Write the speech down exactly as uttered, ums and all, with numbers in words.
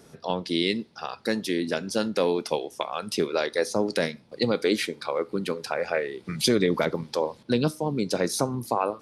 案件嚇，跟住引申到逃犯條例嘅修訂，因為俾全球嘅觀眾睇係唔需要了解咁多。另一方面就係深化啦，